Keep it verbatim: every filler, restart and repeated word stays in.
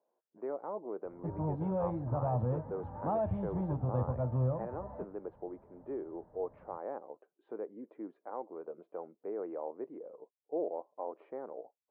Their algorithm really isn't optimized with those kind of shows in mind, and often limits what we can do or try out so that YouTube's algorithms don't bury our video or our channel.